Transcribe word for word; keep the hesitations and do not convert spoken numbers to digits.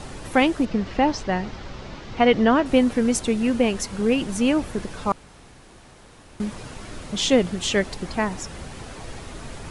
frankly confess that, had it not been for Mister Ewbank's great zeal for the cause, I should have shirked the task.